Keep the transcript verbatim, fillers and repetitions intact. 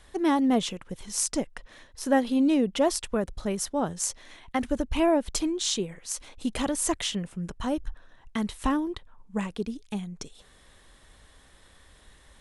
The man measured with his stick, so that he knew just where the place was, and with a pair of tin shears he cut a section from the pipe and found Raggedy Andy.